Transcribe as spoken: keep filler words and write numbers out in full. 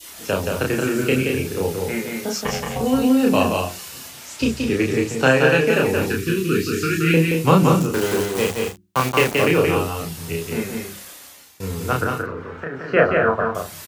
じゃあ立て続けに見ていくと、確かにそういえば好きって別に伝えるだけでも十分いいし、それで満足して関係あるよなって、うん、なんかなんかシェアがなかなか